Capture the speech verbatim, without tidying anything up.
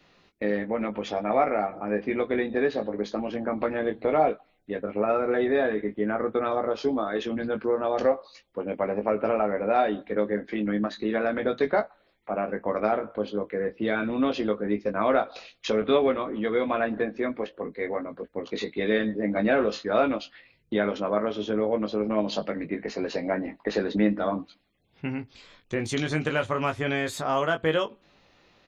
eh, bueno, pues a Navarra a decir lo que le interesa porque estamos en campaña electoral y a trasladar la idea de que quien ha roto Navarra suma es Unión del Pueblo Navarro, pues me parece faltar a la verdad y creo que, en fin, no hay más que ir a la hemeroteca para recordar pues lo que decían unos y lo que dicen ahora. Sobre todo, bueno, yo veo mala intención pues porque, bueno, pues porque se quieren engañar a los ciudadanos y a los navarros, desde luego, nosotros no vamos a permitir que se les engañe, que se les mienta, vamos. Tensiones entre las formaciones ahora, pero